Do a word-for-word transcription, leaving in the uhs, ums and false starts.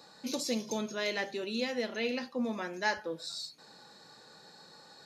en contra de la teoría de reglas como mandatos.